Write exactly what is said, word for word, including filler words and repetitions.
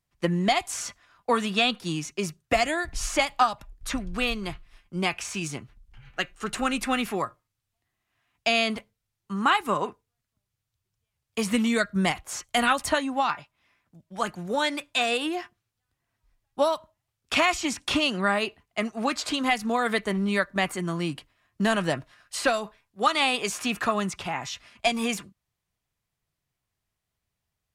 the Mets or the Yankees is better set up to win next season, like for twenty twenty-four. And my vote is the New York Mets. And I'll tell you why. Like one A, well, cash is king, right? And which team has more of it than the New York Mets in the league? None of them. So one A is Steve Cohen's cash. And his